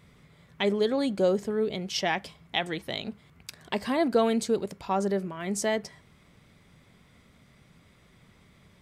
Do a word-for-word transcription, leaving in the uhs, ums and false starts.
I literally go through and check everything. I kind of go into it with a positive mindset.